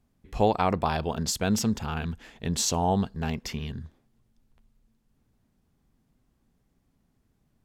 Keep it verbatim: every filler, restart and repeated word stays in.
pull out a Bible and spend some time in Psalm nineteen.